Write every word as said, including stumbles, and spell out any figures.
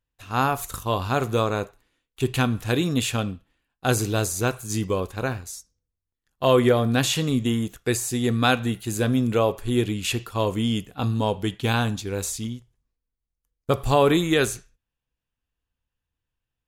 هفت خواهر دارد که کمترینشان از لذت زیباتر است. آیا نشنیدید قصه مردی که زمین را پی ریشه کاوید اما به گنج رسید و پاری از